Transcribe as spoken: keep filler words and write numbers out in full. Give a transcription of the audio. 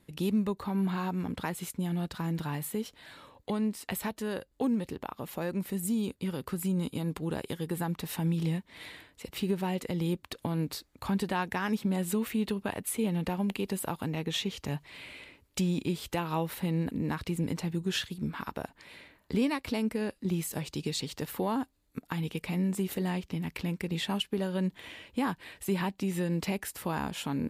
gegeben bekommen haben am dreißigsten Januar dreiunddreißig. Und es hatte unmittelbare Folgen für sie, ihre Cousine, ihren Bruder, ihre gesamte Familie. Sie hat viel Gewalt erlebt und konnte da gar nicht mehr so viel drüber erzählen. Und darum geht es auch in der Geschichte, die ich daraufhin nach diesem Interview geschrieben habe. Lena Klenke liest euch die Geschichte vor. Einige kennen sie vielleicht, Lena Klenke, die Schauspielerin. Ja, sie hat diesen Text vorher schon